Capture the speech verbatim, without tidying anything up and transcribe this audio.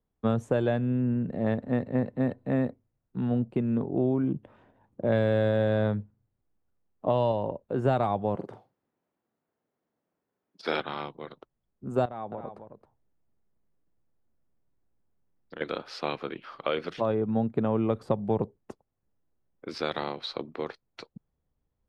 مثلا آه آه آه آه آه ممكن نقول اه, آه زرع برضه. زرعة برضه. زرع برضه. ايه ده صعبة دي، ايفر. طيب ممكن اقول لك سبورت. زرعة وصبرت.